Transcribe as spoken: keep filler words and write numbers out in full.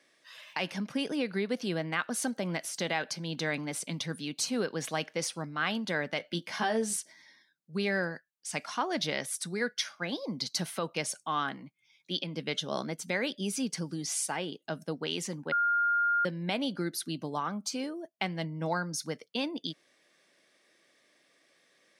I completely agree with you. And that was something that stood out to me during this interview too. It was like this reminder that because we're psychologists, we're trained to focus on the individual. And it's very easy to lose sight of the ways in which the many groups we belong to and the norms within each